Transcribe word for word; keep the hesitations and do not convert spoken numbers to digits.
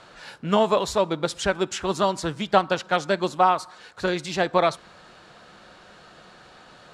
Nowe osoby bez przerwy przychodzące. Witam też każdego z was, kto jest dzisiaj po raz